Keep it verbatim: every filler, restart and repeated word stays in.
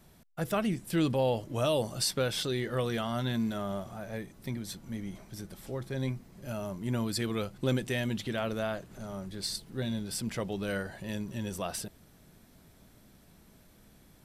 I thought he threw the ball well, especially early on, and uh, I think it was maybe, was it the fourth inning? Um, you know, was able to limit damage, get out of that. Uh, just ran into some trouble there in, in his last inning.